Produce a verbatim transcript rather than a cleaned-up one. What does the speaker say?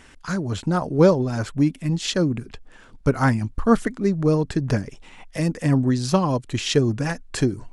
I was not well last week and showed it, but I am perfectly well today and am resolved to show that too.